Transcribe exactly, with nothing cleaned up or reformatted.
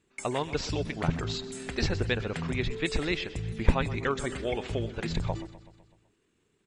along the sloping rafters. This has the benefit of creating ventilation behind the airtight wall of foam that is to come.